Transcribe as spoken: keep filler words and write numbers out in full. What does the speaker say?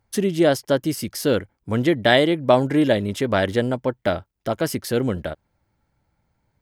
दुसरी जी आसता ती सिक्सर, म्हणजे डायरेक्ट बावंड्री लायनीचे भायर जेन्ना पडटा, ताका सिक्सर म्हणटात.